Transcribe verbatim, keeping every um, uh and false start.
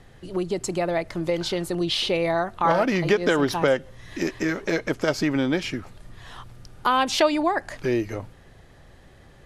We get together at conventions and we share our. Well, how do you get their respect if, if, if that's even an issue? Um, show your work. There you go.